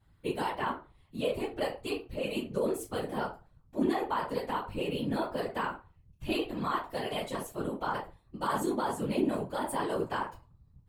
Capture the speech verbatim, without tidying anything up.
Regatta येथे प्रत्येक फेरीत दोन स्पर्धक पुनर्पात्रता फेरी न करता थेट मात करण्याच्या स्वरूपात बाजूबाजूने नौका चालवतात.